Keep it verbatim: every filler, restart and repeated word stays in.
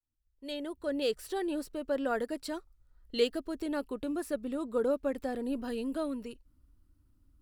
నేను కొన్ని extra news పేపర్లు అడగొచ్చా? లేకపోతే నా కుటుంబ సభ్యులు గొడవ పడతారని భయంగా ఉంది.